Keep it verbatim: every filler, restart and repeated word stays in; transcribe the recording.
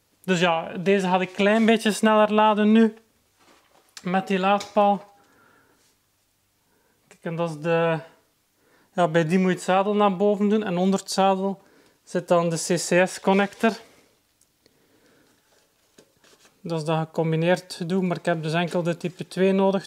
Dus ja, deze ga ik een klein beetje sneller laden nu. Met die laadpaal. Kijk, en dat is de... Ja, bij die moet je het zadel naar boven doen. En onder het zadel zit dan de C C S-connector. Dat is dan gecombineerd gedoe, maar ik heb dus enkel de type twee nodig.